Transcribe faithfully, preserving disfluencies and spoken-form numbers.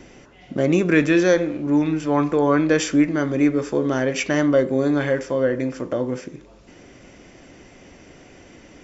Many brides and grooms want to earn their sweet memory before marriage time by going ahead for wedding photography.